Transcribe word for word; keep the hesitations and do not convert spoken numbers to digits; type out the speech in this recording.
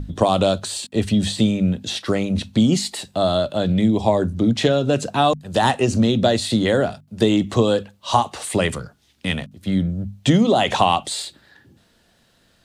products. If you've seen Strange Beast, uh, a new hard bucha that's out, that is made by Sierra. They put hop flavor in it. If you do like hops,